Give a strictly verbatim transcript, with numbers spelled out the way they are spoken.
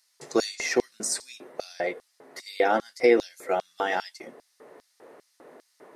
Play Short and Sweet by Teyana Taylor from my iTunes.